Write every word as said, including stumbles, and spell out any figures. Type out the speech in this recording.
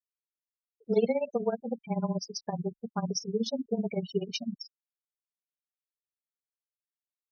Later, the work of the panel was suspended to find a solution through negotiations.